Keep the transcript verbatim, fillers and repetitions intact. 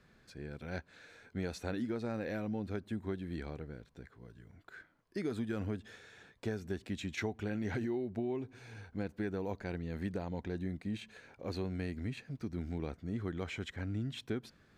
szélre. Mi aztán igazán elmondhatjuk, hogy viharvertek vagyunk. Igaz ugyan, hogy kezd egy kicsit sok lenni a jóból, mert például akármilyen vidámak legyünk is, azon még mi sem tudunk mulatni, hogy lassacskán nincs több